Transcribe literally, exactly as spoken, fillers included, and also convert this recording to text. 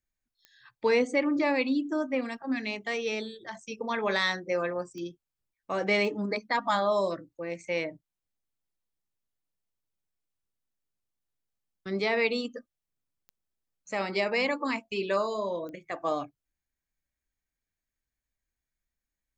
Puede ser un llaverito de una camioneta y él así como al volante o algo así. O de un destapador, puede ser. Un llaverito, o sea, un llavero con estilo destapador.